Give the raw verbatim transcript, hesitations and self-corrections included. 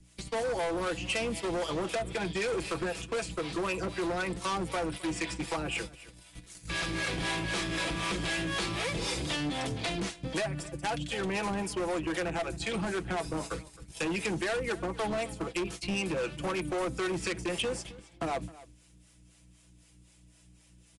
Or a large chain swivel, and what that's going to do is prevent twist from going up your line caused by the three sixty flasher. Next, attached to your mainline swivel, you're going to have a two hundred pound bumper. Now you can vary your bumper length from eighteen to twenty-four, thirty-six inches. Uh,